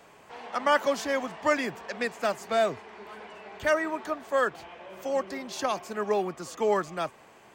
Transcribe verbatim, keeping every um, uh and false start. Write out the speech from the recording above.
And Mark O'Shea was brilliant amidst that spell. Kerry would convert fourteen shots in a row into scores in that